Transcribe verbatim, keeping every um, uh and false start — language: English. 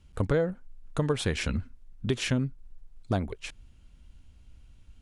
Compare conversation, diction, language.